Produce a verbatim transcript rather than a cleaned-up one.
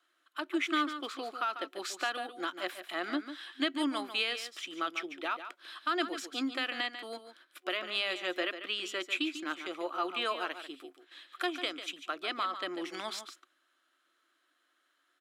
Ať už nás posloucháte po staru na F M, nebo nově z přijímačů D A B, anebo z internetu, v premiéře, v repríze či z našeho audioarchivu. V každém případě máte možnost